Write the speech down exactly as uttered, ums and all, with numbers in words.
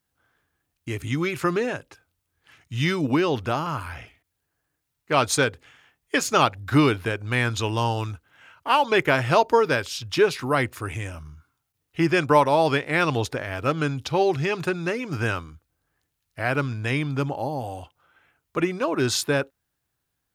If you eat from it, you will die." God said, "It's not good that man's alone. I'll make a helper that's just right for him." He then brought all the animals to Adam and told him to name them. Adam named them all, but he noticed that